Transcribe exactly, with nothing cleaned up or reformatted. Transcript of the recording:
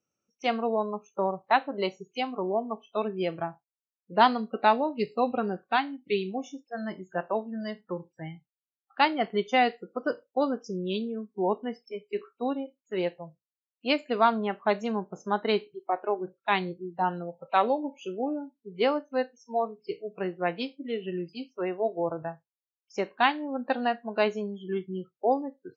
систем рулонных штор, так и для систем рулонных штор Зебра. В данном каталоге собраны ткани, преимущественно изготовленные в Турции. Ткани отличаются по, по затемнению, плотности, текстуре, цвету. Если вам необходимо посмотреть и потрогать ткани из данного каталога вживую, сделать вы это сможете у производителей жалюзи своего города. Все ткани в интернет-магазине «Жалюзник» полностью